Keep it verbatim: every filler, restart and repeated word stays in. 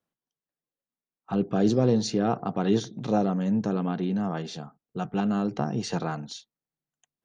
Al País Valencià apareix rarament a la Marina Baixa, la Plana Alta i Serrans.